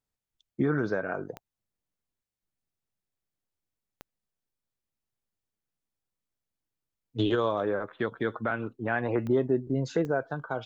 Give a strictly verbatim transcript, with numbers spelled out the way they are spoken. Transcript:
Yürürüz herhalde. Yok yok yok yok ben yani hediye dediğin şey zaten karşı